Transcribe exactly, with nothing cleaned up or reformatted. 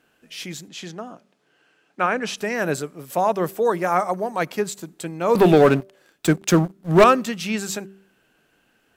She's, she's not. Now, I understand as a father of four, yeah, I want my kids to, to know the Lord and to, to run to Jesus. And